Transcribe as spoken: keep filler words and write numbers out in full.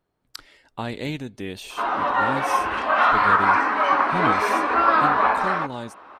I ate a dish with rice, spaghetti, hummus, and caramelized